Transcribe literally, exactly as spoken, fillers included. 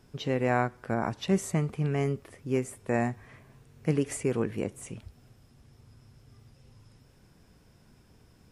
Înțelegerea că acest sentiment este elixirul vieții.